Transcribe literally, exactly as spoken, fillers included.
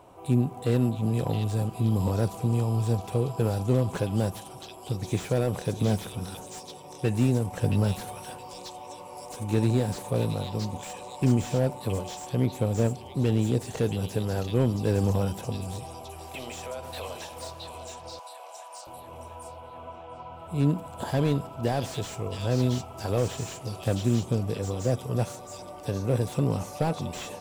این علم رو می آموزم، این مهارت رو می آموزم تا به مردمم خدمت کنم، تا به کشورم خدمت کنم، به دینم خدمت کنم، تا گرهی از کار مردم باشه. این می شود عبادت. همین که آدم به نیت خدمت مردم در مهارت آموزی، این می شود عبادت. این همین درسش رو، همین تلاشش رو تبدیل میکنه به عبادت. اون در راه انسان موفق میشه.